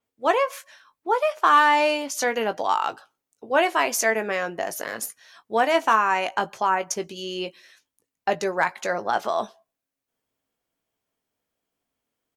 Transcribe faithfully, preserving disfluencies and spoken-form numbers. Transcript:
what if, what if I started a blog? What if I started my own business? What if I applied to be a director level?